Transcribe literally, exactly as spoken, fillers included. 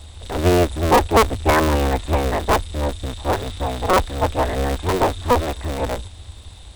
For me, it's working with the family entertainment. That's the most important thing that I can look at, and Nintendo's totally committed.